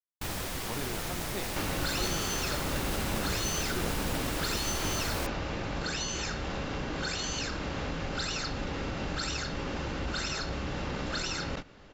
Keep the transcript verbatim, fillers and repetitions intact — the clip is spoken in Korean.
거래를 한 후에